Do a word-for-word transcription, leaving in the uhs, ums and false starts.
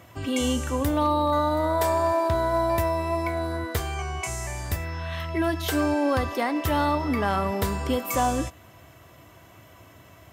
Pi culo lúa chua chán trâu lầu thiệt sơ